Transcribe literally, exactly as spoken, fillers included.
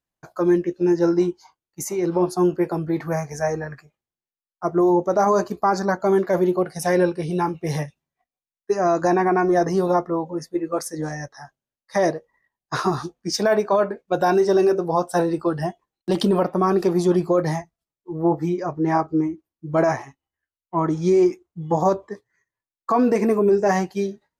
Comment इतना जल्दी किसी एल्बम सॉन्ग पे कंप्लीट हुआ है खेसारी लाल के। आप लोगों को पता होगा कि पाँच लाख कमेंट का भी रिकॉर्ड खेसारी लाल के ही नाम पे है। गाना का नाम याद ही होगा आप लोगों को, इस भी रिकॉर्ड से जो आया था। खैर पिछला रिकॉर्ड बताने चलेंगे तो बहुत सारे रिकॉर्ड हैं, लेकिन वर्तमान के भी जो रिकॉर्ड हैं वो भी अपने आप में बड़ा है। और ये बहुत कम देखने को मिलता है कि